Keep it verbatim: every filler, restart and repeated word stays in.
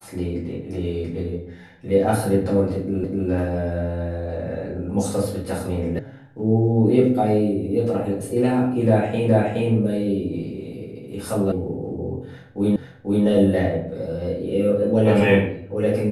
ل- ل- ل- لآخر الدور ال- المختص بالتخمين، ويبقى ي- يطرح الأسئلة إلى حين إلى حين ما ي- يخلص و- وينال اللاعب، آه، ولكن تمام. ولكن